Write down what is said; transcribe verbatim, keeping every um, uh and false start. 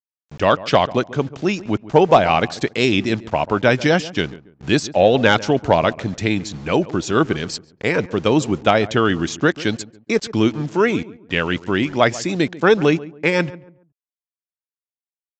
Dark chocolate complete with probiotics to aid in proper digestion. This all-natural product contains no preservatives, and for those with dietary restrictions, it's gluten-free, dairy-free, glycemic-friendly, and